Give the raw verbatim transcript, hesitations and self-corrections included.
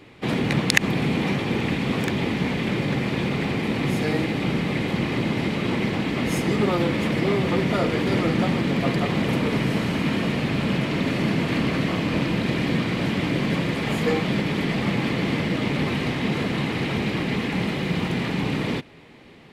Sí, sí, brother, yo ahorita dejé de rentar el departamento. Sí.